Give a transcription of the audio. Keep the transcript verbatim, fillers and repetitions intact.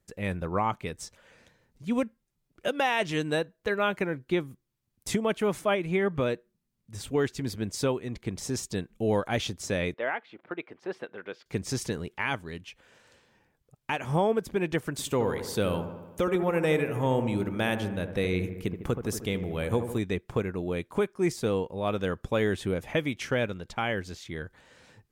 and the Rockets, you would imagine that they're not going to give too much of a fight here, but this Warriors team has been so inconsistent, or I should say, they're actually pretty consistent. They're just consistently average. At home, it's been a different story. So thirty-one and eight at home, you would imagine that they can put this game away. Hopefully they put it away quickly, so a lot of their players who have heavy tread on the tires this year